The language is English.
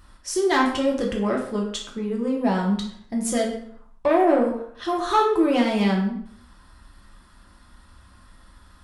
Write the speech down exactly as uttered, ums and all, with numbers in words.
Soon after, the dwarf looked greedily round and said, "Oh, how hungry I am!"